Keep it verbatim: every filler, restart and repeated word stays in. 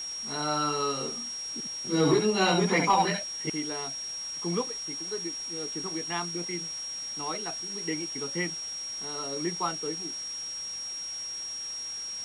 uh, Nguyễn uh, Nguyễn Thành Phong đấy thì là cùng lúc ấy, thì cũng đã được uh, truyền thông Việt Nam đưa tin nói là cũng bị đề nghị kỷ luật thêm uh, liên quan tới vụ